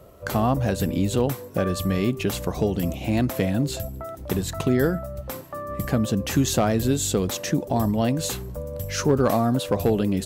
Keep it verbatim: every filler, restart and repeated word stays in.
Calm has an easel that is made just for holding hand fans. It is clear. It comes in two sizes, so it's two arm lengths. Shorter arms for holding a